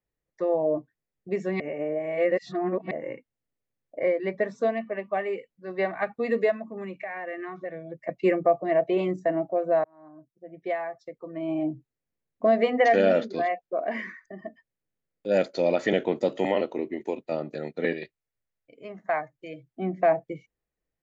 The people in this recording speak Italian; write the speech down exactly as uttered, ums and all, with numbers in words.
To bisogna ehm, sono ehm, ehm, le persone con le quali dobbiam a cui dobbiamo comunicare, no, per capire un po' come la pensano, cosa cosa gli piace, come come vendere al meglio, Certo, ecco. certo, alla fine il contatto umano è quello più importante, non credi? I infatti, infatti.